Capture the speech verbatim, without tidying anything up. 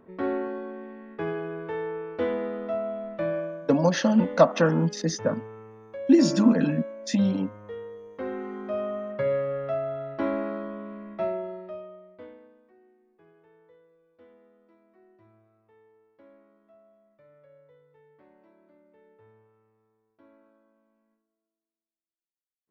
the motion capturing system. Please do a see